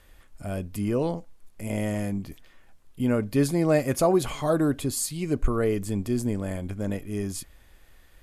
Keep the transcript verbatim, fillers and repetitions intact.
uh, deal. And, you know, Disneyland, it's always harder to see the parades in Disneyland than it is